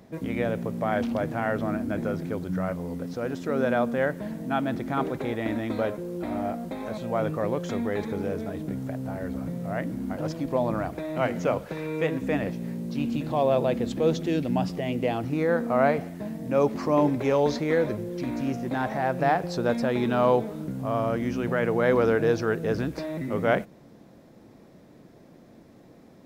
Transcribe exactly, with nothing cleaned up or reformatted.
You got to put bias ply tires on it, and that does kill the drive a little bit. So I just throw that out there. Not meant to complicate anything, but uh, this is why the car looks so great, is because it has nice big fat tires on it. All right? All right, let's keep rolling around. All right, so fit and finish. G T call out like it's supposed to. The Mustang down here, all right? No chrome gills here. The G Ts did not have that, so that's how you know uh, usually right away whether it is or it isn't, okay?